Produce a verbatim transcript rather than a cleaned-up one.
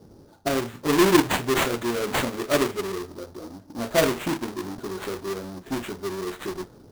I've alluded to this idea in some of the other videos that I've done, and I try to keep alluding to this idea in future videos to the